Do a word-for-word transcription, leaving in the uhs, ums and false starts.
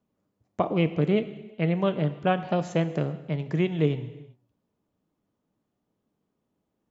Parkway Parade Animal and Plant Health Centre and Green Lane